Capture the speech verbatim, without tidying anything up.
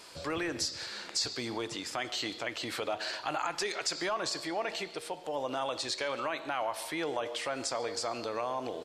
Brilliant to be with you. Thank you. Thank you for that. And I do, to be honest, if you want to keep the football analogies going, right now I feel like Trent Alexander-Arnold.